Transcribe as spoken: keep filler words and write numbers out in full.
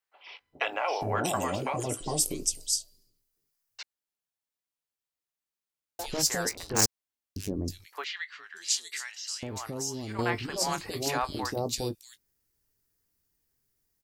And now a word from our sponsors. Our sponsors. Pushy recruiters try to sell you on roles you don't actually want a job board.